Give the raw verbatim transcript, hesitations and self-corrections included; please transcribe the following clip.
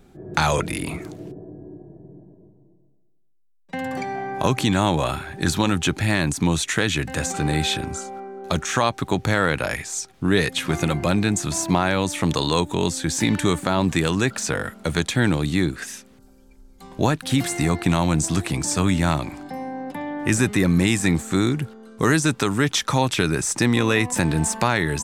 Audi. Okinawa is one of Japan's most treasured destinations, a tropical paradise rich with an abundance of smiles from the locals who seem to have found the elixir of eternal youth. What keeps the Okinawans looking so young? Is it the amazing food, or is it the rich culture that stimulates and inspires